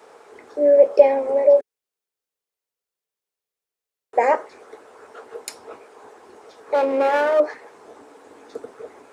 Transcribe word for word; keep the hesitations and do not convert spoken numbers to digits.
Move it down a little. That. And now